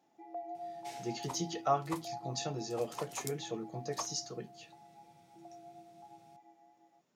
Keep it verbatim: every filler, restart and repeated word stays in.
Des critiques arguent qu'il contient des erreurs factuelles sur le contexte historique.